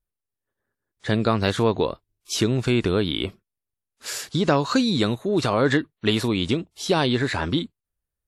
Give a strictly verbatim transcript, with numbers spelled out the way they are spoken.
臣刚才说过，情非得已。一道黑影呼啸而至，李素一惊，下意识闪避。